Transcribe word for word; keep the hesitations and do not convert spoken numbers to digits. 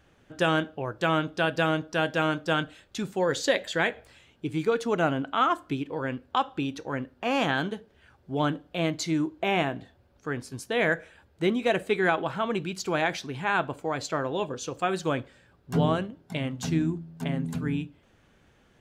dun, or dun, dun, dun, dun, dun, dun, two, four, or six, right? If you go to it on an offbeat or an upbeat or an and, one and two and, for instance there, then you got to figure out, well, how many beats do I actually have before I start all over? So if I was going one and two and three